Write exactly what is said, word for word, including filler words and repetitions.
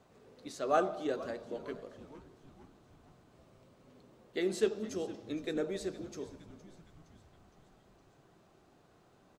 ये सवाल किया था एक मौके पर कि इनसे पूछो, इनके नबी से पूछो